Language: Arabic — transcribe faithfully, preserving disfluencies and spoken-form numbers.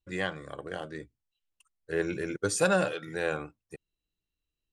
دي يعني عربيه عاديه. ال... ال... بس انا ال...